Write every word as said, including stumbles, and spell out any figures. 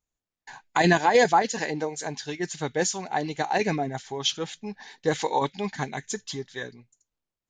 Eine Reihe weiterer Änderungsanträge zur Verbesserung einiger allgemeiner Vorschriften der Verordnung kann akzeptiert werden.